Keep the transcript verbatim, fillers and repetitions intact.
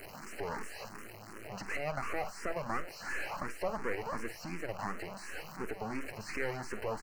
In Japan, the hot summer months are celebrated as a season of hunting, with the belief in the scary use of both